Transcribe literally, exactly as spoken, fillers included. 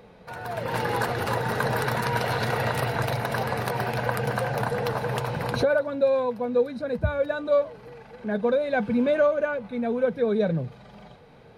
Yo ahora cuando, cuando Wilson estaba hablando, me acordé de la primera obra que inauguró este gobierno.